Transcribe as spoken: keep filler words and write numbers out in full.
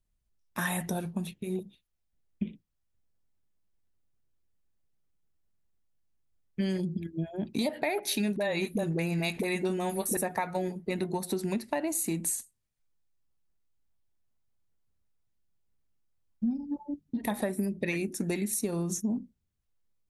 Ai, adoro pão de queijo. Uhum. E é pertinho daí também, né? Querendo ou não, vocês acabam tendo gostos muito parecidos. Hum, cafezinho preto, delicioso.